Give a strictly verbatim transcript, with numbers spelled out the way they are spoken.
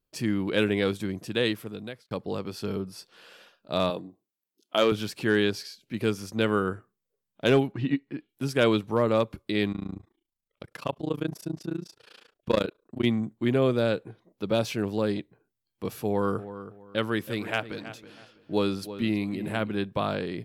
to editing I was doing today for the next couple episodes, um, I was just curious because it's never. I know he, this guy was brought up in a couple of instances, but we we know that the Bastion of Light before everything, everything happened, happened was, was being inhabited by